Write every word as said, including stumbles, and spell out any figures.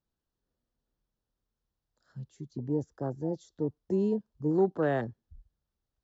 хочу тебе сказать что ты глупая